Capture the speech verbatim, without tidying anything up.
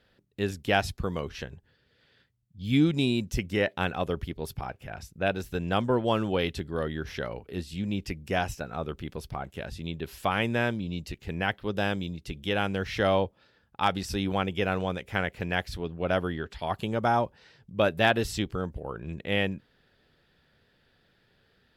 is guest promotion. You need to get on other people's podcasts. That is the number one way to grow your show, is you need to guest on other people's podcasts. You need to find them. You need to connect with them. You need to get on their show. Obviously, you want to get on one that kind of connects with whatever you're talking about, but that is super important. And